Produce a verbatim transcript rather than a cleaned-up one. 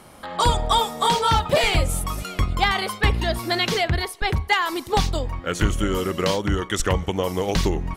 Ung, ung, ung og pist. Jeg er respektløs, men jeg krever respekt. Det er mitt motto. Jeg synes du gjør det bra, du gjør ikke skam på navnet Otto.